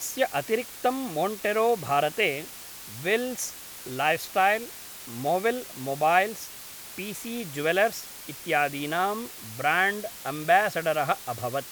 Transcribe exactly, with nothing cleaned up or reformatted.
अस्य अतिरिक्तं मोन्टेरो भारते Wills lifestyle, मोविल् mobiles, P C Jewellers इत्यादीनां ब्राण्ड् अम्बेसडरः अभवत्।